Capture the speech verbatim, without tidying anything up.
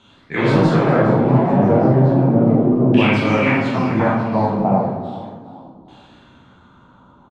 It was also